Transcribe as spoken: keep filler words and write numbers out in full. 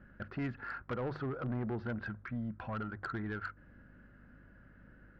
N F Ts, but also enables them to be part of the creative